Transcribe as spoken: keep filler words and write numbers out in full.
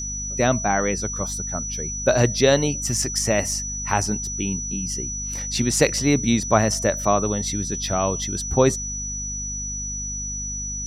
down barriers across the country. But her journey to success hasn't been easy. She was sexually abused by her stepfather when she was a child. She was poisoned